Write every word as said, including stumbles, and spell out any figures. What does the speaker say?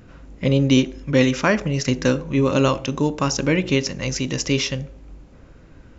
And indeed, barely five minutes later we were allowed to go past the barricades and exit the station.